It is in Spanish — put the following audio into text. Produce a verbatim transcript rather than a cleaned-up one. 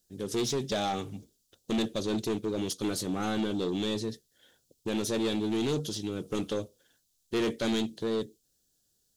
el oficio, ya con el paso del tiempo, digamos con las semanas, los meses, ya no serían dos minutos, sino de pronto directamente